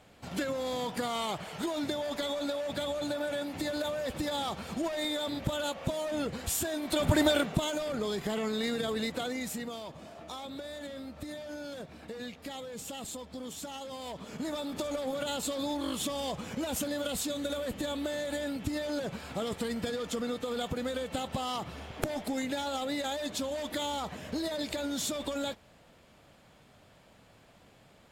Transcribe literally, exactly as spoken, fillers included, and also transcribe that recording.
De Boca, gol de Boca, gol de Boca, gol de Merentiel la bestia. Weigan para Paul, centro primer palo, lo dejaron libre, habilitadísimo. A Merentiel, el cabezazo cruzado, levantó los brazos D'Urso, la celebración de la bestia Merentiel. A los treinta y ocho minutos de la primera etapa, poco y nada había hecho Boca, le alcanzó con la...